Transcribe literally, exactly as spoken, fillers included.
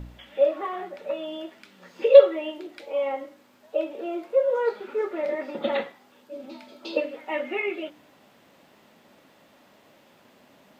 It has a ceiling, and it is similar to your printer because it's a very big